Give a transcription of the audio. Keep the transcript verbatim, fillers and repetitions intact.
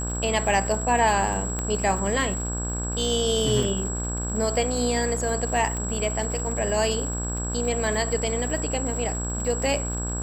en aparatos para mi trabajo online. Y uh-huh. no tenía en ese momento para directamente comprarlo ahí. Y mi hermana, yo tenía una plática y me dijo, mira, yo te